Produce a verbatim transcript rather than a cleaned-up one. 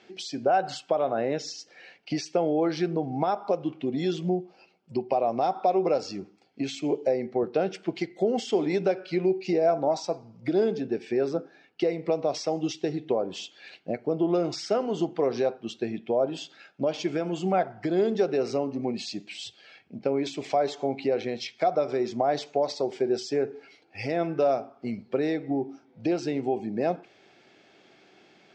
cidades paranaenses que estão hoje no mapa do turismo do Paraná para o Brasil. Isso é importante porque consolida aquilo que é a nossa grande defesa, que é a implantação dos territórios. Quando lançamos o projeto dos territórios, nós tivemos uma grande adesão de municípios. Então isso faz com que a gente cada vez mais possa oferecer renda, emprego, desenvolvimento.